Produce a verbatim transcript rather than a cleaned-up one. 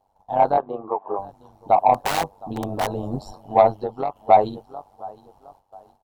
Another dingo clone, the Otto Linda Linz, was developed by